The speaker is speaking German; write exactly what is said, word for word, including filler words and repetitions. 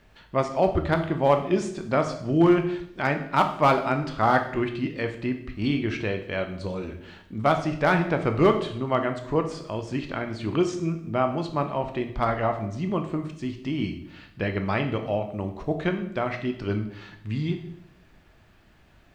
Was auch bekannt geworden ist, dass wohl ein Abwahlantrag durch die F D P gestellt werden soll. Was sich dahinter verbirgt, nur mal ganz kurz aus Sicht eines Juristen, da muss man auf den Paragraphen siebenundfünfzig d der Gemeindeordnung gucken. Da steht drin, wie